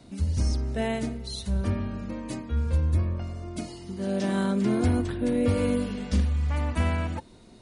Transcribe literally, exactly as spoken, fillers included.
Special, but I'm a creep.